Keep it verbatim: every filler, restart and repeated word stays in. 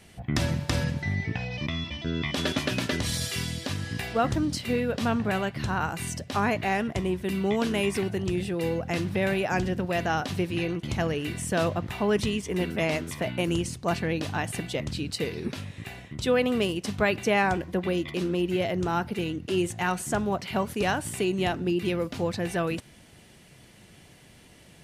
Welcome to Mumbrella Cast. I am an even more nasal than usual and very under the weather Vivian Kelly, so apologies in advance for any spluttering I subject you to. Joining me to break down the week in media and marketing is our somewhat healthier senior media reporter Zoe.